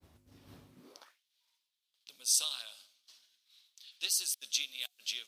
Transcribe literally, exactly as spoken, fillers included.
The Messiah. This is the genealogy of